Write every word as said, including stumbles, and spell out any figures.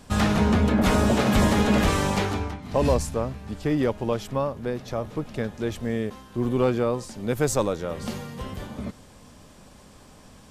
Talas'ta dikey yapılaşma ve çarpık kentleşmeyi durduracağız, nefes alacağız.